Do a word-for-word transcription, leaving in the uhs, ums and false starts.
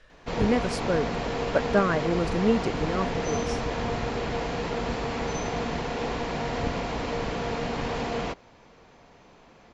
He never spoke, but died almost immediately afterwards.